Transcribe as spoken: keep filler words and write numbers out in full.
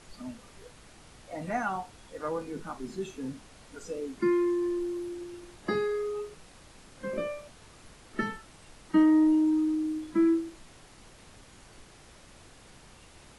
And now, if I want to do a composition, let's say,